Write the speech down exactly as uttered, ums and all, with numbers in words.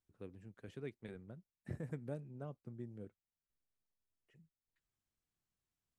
kalabilirim. Çünkü Kaş'a da gitmedim ben. Ben ne yaptım bilmiyorum.